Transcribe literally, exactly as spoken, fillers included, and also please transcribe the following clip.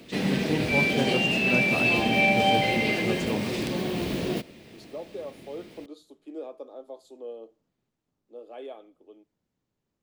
Ich kann mir schon vorstellen, dass es vielleicht eine persönliche Motivation ist. Ich glaube, der Erfolg von Dystopine hat dann einfach so eine, eine Reihe an Gründen.